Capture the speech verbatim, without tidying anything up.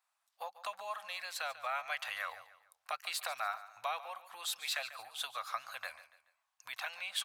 October नैरोजा बा मायथाइयाव पाकिस्ताना बाबर क्रुज मिसाइलखौ जौगाखांहोदों। बिथांनि